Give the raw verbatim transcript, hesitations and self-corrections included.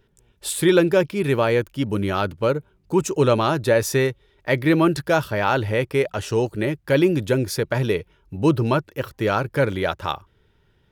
سری لنکا کی روایت کی بنیاد پر، کچھ علماء جیسے ایگرمونٹ کا خیال ہے کہ اشوک نے کلنگ جنگ سے پہلے بدھ مت اختیار کر لیا تھا۔